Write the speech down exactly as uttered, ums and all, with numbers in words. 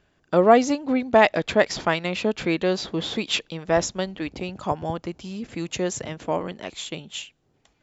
a rising greenback attracts financial traders who switch investments between commodity futures and foreign exchange